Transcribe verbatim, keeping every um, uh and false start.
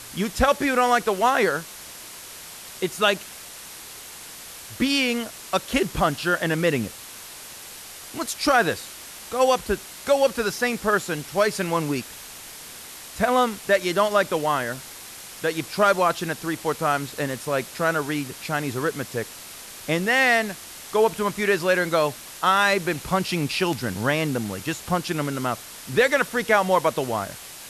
You tell people you don't like The Wire, it's like being a kid puncher and admitting it. Let's try this. Go up to go up to the same person twice in one week. Tell them that you don't like The Wire, that you've tried watching it three, four times, and it's like trying to read Chinese arithmetic. And then go up to them a few days later and go, I've been punching children randomly, just punching them in the mouth. They're going to freak out more about The Wire.